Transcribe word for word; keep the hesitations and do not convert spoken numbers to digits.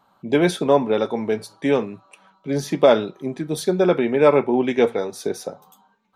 Debe su nombre a la Convention principal, institución de la Primera República Francesa.